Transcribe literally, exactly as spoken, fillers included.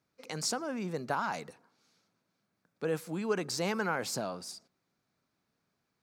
and some have even died. But if we would examine ourselves,